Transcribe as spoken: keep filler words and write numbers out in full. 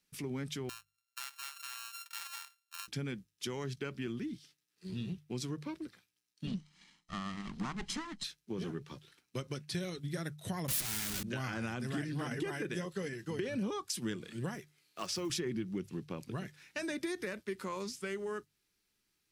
influential Lieutenant George W. Lee mm-hmm. was a Republican. Mm. Uh, Robert Church was yeah. a Republican. But but tell you got to qualify why. And I'm right, getting right, get right. to that. Yo, go ahead, go ahead. Ben Hooks really right associated with Republicans, right? And they did that because they were